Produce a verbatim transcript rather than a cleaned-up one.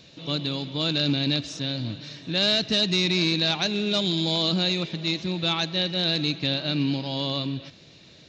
قد ظلم نفسه لا تدري لعل الله يحدث بعد ذلك أمرا